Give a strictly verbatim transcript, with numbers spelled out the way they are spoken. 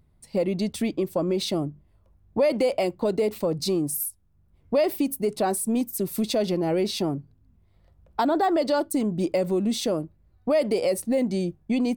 hereditary information wey dey encoded for genes wey fit dey transmit to future generation. Another major thing be evolution wey dey explain the unity